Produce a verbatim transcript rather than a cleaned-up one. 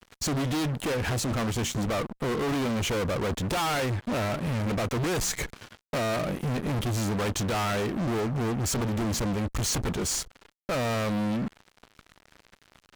So we did get, have some conversations about earlier in the show about right to die uh, and about the risk uh, in, in cases of right to die with, with somebody doing something precipitous. Um,